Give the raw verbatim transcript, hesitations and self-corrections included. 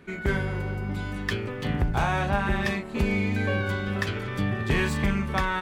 Girl, I like you. Just can find